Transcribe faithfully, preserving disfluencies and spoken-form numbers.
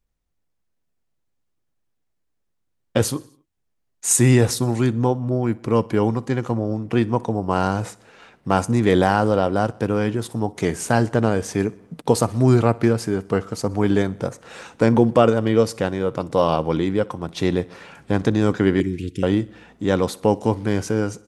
Es, sí, es un ritmo muy propio. Uno tiene como un ritmo como más, más nivelado al hablar, pero ellos como que saltan a decir cosas muy rápidas y después cosas muy lentas. Tengo un par de amigos que han ido tanto a Bolivia como a Chile y han tenido que vivir un rato ahí y a los pocos meses